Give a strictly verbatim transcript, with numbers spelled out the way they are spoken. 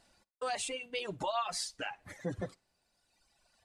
Eu achei meio bosta.